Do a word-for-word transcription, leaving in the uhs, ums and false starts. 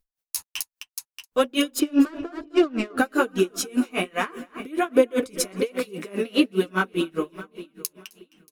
Odiochieng' mathoth ji ong'eyo kaka odiochieng' hera biro bedo tich adek higa ni dwe mabiro.